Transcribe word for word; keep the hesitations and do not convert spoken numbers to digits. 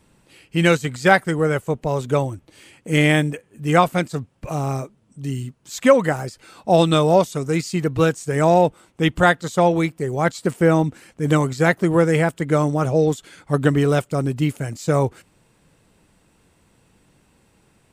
He knows exactly where that football is going. And the offensive, uh, the skill guys all know also. They see the blitz. They all they practice all week. They watch the film. They know exactly where they have to go and what holes are going to be left on the defense. So